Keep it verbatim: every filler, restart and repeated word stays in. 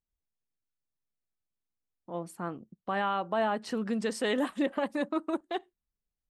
O sen baya baya çılgınca şeyler yani.